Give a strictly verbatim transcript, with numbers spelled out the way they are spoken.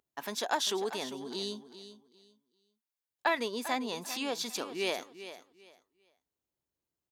百分之二十五点零一。二零一三年七月至九月，